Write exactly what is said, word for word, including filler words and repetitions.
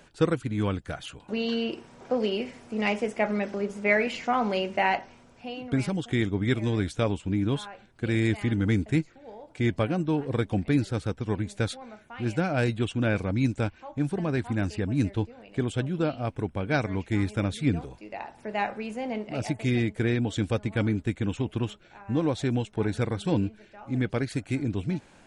se refirió al caso. Pensamos que el gobierno de Estados Unidos cree firmemente que pagando recompensas a terroristas les da a ellos una herramienta en forma de financiamiento que los ayuda a propagar lo que están haciendo. Así que creemos enfáticamente que nosotros no lo hacemos por esa razón, y me parece que en dos mil